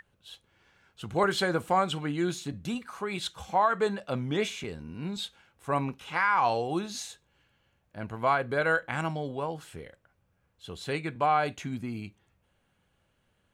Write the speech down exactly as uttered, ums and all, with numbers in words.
Supporters say the funds will be used to decrease carbon emissions from cows and provide better animal welfare. So say goodbye to the